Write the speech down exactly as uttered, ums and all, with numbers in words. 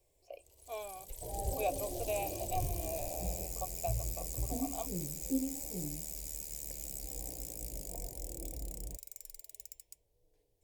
sig. Mm. Och jag tror också det är en, en konsekvens också av corona. Mm.